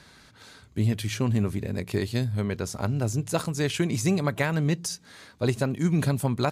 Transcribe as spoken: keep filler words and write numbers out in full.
bin ich natürlich schon hin und wieder in der Kirche, höre mir das an. Da sind Sachen sehr schön. Ich singe immer gerne mit, weil ich dann üben kann vom Blatt